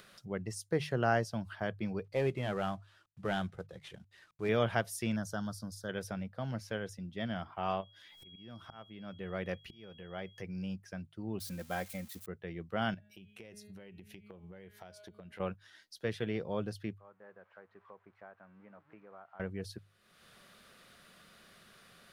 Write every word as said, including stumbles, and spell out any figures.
where they specialize on helping with everything around brand protection. We all have seen as Amazon sellers and e-commerce sellers in general how if you don't have, you know, the right I P or the right techniques and tools in the back end to protect your brand, it gets very difficult, very fast to control, especially all those people out there that try to copycat and, you know, pick out of your